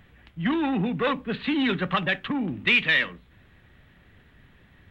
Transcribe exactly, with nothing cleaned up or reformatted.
You who broke the seals upon that tomb. Details.